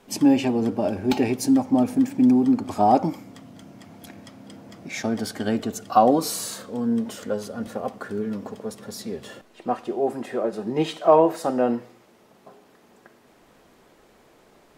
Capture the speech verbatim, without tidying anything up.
Das Milch habe ich bei erhöhter Hitze noch mal fünf Minuten gebraten. Ich schalte das Gerät jetzt aus und lasse es einfach abkühlen und gucke, was passiert. Ich mache die Ofentür also nicht auf, sondern